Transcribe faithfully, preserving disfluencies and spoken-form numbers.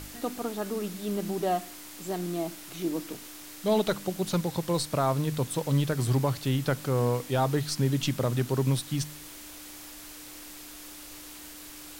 to pro řadu lidí nebude země k životu. No ale tak pokud jsem pochopil správně to, co oni tak zhruba chtějí, tak já bych s největší pravděpodobností